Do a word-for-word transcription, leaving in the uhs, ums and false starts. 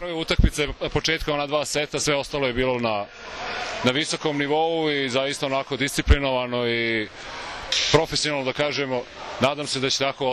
Prve utakmice početka ona dva seta, sve ostalo je bilo na, na visokom nivou i zaista onako disciplinovano i profesionalno, da kažemo. Nadam se da će tako